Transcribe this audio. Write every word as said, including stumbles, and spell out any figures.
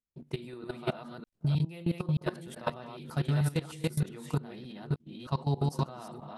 っていうのが、まあ、人間にとってはちょっとあまり嗅ぎ分ける良くない過去物が